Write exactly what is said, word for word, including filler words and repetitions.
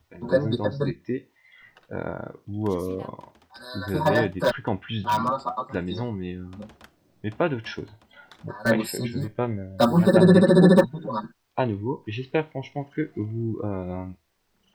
une commune densité euh, où euh, vous avez des trucs en plus du, de la maison, mais, euh, mais pas d'autre chose. Bon, bref, je vais pas me... à nouveau. J'espère franchement que vous... Euh,